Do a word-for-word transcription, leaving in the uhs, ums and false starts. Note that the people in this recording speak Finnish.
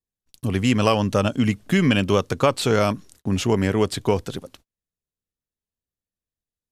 Oli viime lauantaina yli kymmenen tuhatta katsojaa, kun Suomi ja Ruotsi kohtasivat.